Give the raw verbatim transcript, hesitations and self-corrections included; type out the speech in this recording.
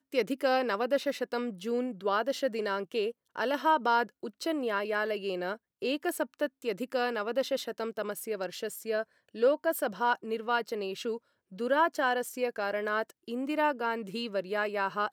नवनवत्यधिक नवदशशतं जून् द्वादश दिनाङ्के अलाहाबाद् उच्चन्यायालयेन एकसप्तत्यधिक नवदशशतं तमस्य वर्षस्य लोकसभा निर्वाचनेषु दुराचारस्य कारणात् इन्दिरा गान्धी वर्यायाः